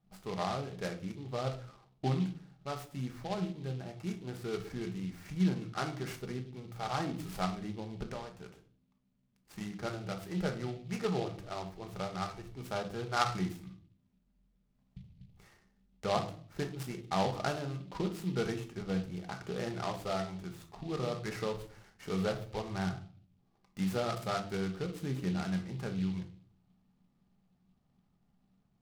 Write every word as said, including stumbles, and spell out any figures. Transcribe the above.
Pastoral der Gegenwart und was die vorliegenden Ergebnisse für die vielen angestrebten Pfarreienzusammenlegungen bedeutet. Sie können das Interview wie gewohnt auf unserer Nachrichtenseite nachlesen. Dort finden Sie auch einen kurzen Bericht über die aktuellen Aussagen des Churer Bischofs Joseph Bonmain. Dieser sagte kürzlich in einem Interview,